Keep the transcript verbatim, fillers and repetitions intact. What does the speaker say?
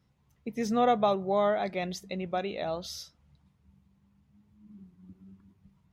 It is not about war against anybody else.